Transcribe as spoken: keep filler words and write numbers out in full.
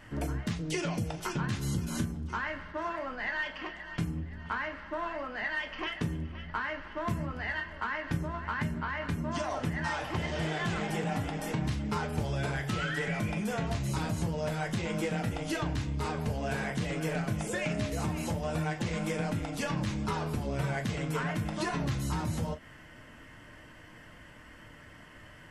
Get up. I've fallen and I can't. I've fallen and I can't. I've fallen and I, I've fallen. I've, I've fallen and I can't get up. I've fallen and I can't get up. No, I've fallen and I can't get up. Yo, I've fallen and I can't get up. See, I'm falling and I can't get up. Yo, I'm falling and I can't get up. Yo, I'm falling.